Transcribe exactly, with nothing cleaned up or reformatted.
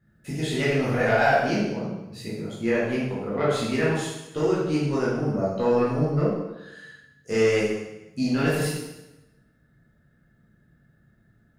El beneficio sería que nos regalara tiempo, ¿no? Es decir, que nos diera tiempo. Pero claro, si diéramos todo el tiempo del mundo a todo el mundo eh, y no necesitamos